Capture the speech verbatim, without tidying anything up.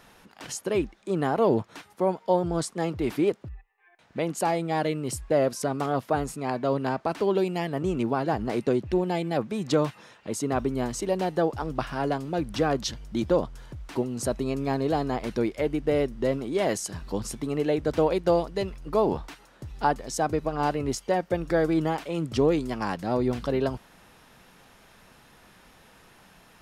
straight in a row from almost ninety feet. Mensahe nga rin ni Steph sa mga fans nga daw na patuloy na naniniwala na ito'y tunay na video, ay sinabi niya sila na daw ang bahalang mag-judge dito. Kung sa tingin nga nila na ito'y edited, then yes. Kung sa tingin nila ito ito, then go. At sabi pa nga rin ni Stephen Curry na enjoy niya nga daw yung kanilang